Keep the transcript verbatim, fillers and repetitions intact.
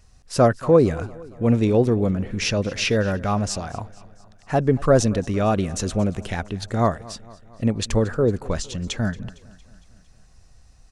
Sarkoya, one of the older women who shared our domicile, had been present at the audience as one of the captive's guards, and it was toward her the question turned.